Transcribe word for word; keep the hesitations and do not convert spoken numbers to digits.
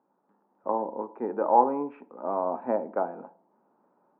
Oh, okay, the orange uh hair guy lah.